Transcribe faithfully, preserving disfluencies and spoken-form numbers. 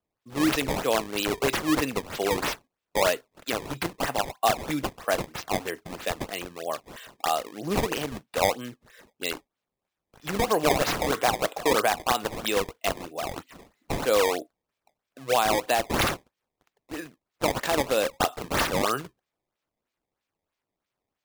losing Sean Lee, it's losing the voice, but, you know, he didn't have a, a huge presence on their defense anymore. Uh, losing Andy Dalton, you know, you never want a quarterback, a quarterback on the field anyway. So, while that's, that's kind of a, a concern,